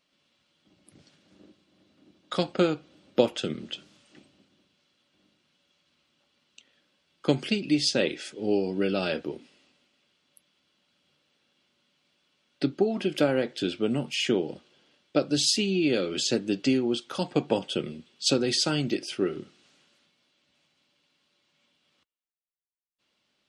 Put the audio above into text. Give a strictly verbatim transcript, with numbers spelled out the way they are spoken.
Copper-bottomed. Completely safe or reliable. The board of directors were not sure, but the C E O said the deal was copper-bottomed, so they signed it through.